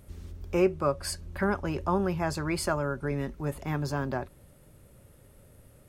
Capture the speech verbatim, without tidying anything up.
AbeBooks currently only has a reseller agreement with Amazon dot com.